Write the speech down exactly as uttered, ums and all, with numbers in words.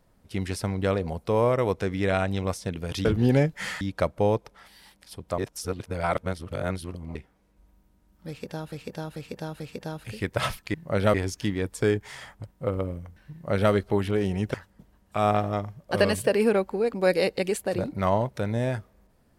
Tím, že jsem udělal motor, otevírání vlastně dveří, termíny, kapot, jsou tam vychytávky, vychytávky, vychytávky, vychytávky. Vychytávky, možná hezký věci, možná bych použil i jiný. A, a ten je starýho roku? Jak, jak, jak je starý? No, ten je